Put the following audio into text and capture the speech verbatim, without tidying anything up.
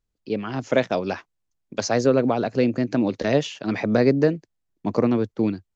يا معاها فراخ او لحم. بس عايز اقول لك بقى على الاكله يمكن انت ما قلتهاش، انا بحبها جدا، مكرونه بالتونه.